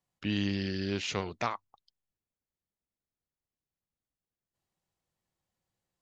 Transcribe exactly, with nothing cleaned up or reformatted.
比手大。